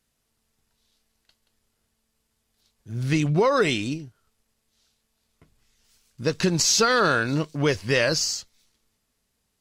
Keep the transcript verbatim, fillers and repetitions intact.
The worry, the concern with this